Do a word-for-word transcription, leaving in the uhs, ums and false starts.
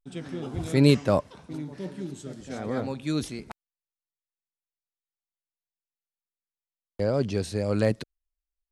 Non c'è più, quindi finito. Quindi un po' chiuso, diciamo. Siamo chiusi. Oggi ho letto